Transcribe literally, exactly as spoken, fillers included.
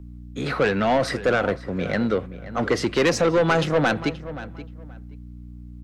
Híjole, no, sí te la recomiendo. Aunque si quieres algo más romántico,